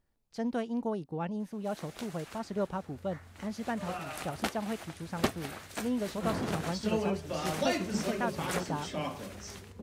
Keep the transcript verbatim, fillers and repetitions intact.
针对英国以国安因素要求吐回 百分之八十六 股份，安氏半导体表示将会提出上诉。另一个受到市场关注的消息是，惠普智慧大厂柯达。